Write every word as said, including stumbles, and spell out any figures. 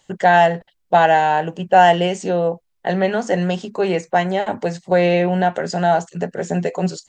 musical para Lupita D'Alessio, al menos en México y España, pues fue una persona bastante presente con sus